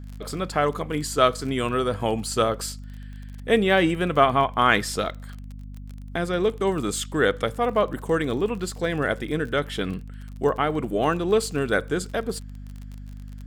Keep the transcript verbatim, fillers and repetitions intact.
and the title company sucks, and the owner of the home sucks, and yeah, even about how I suck. As I looked over the script, I thought about recording a little disclaimer at the introduction where I would warn the listener that this episode